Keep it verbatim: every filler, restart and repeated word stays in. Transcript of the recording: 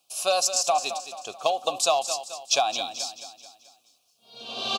first started to call themselves Chinese.